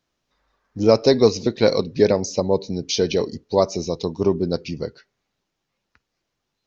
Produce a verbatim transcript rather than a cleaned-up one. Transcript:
"Dlatego zwykle odbieram samotny przedział i płacę za to gruby napiwek."